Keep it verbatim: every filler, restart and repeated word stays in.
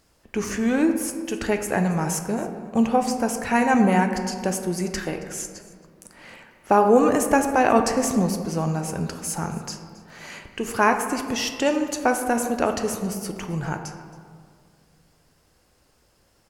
Du fühlst, du trägst eine Maske und hoffst, dass keiner merkt, dass du sie trägst. Warum ist das bei Autismus besonders interessant? Du fragst dich bestimmt, was das mit Autismus zu tun hat.